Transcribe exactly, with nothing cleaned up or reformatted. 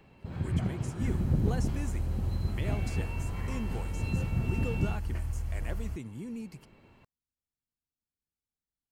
which makes you less busy. Mail checks, invoices, legal documents, and everything you need to